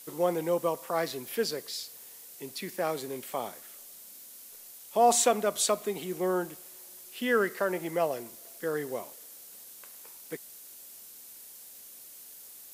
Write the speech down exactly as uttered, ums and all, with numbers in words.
who won the Nobel Prize in Physics in two thousand five. Hall summed up something he learned here at Carnegie Mellon very well.